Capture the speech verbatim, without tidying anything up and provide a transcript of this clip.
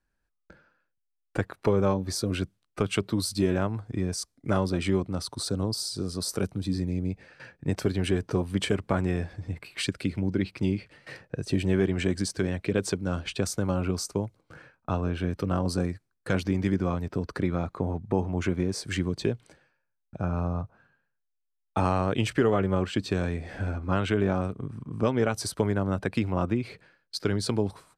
Tak povedal by som, že to, čo tu zdieľam, je naozaj životná skúsenosť zo stretnutí s inými. Netvrdím, že je to vyčerpanie nejakých všetkých múdrych kníh. Tiež neverím, že existuje nejaký recept na šťastné manželstvo, ale že je to naozaj, každý individuálne to odkrýva, ako ho Boh môže viesť v živote. A, a inšpirovali ma určite aj manželia. Veľmi rád si spomínam na takých mladých, s ktorými som bol v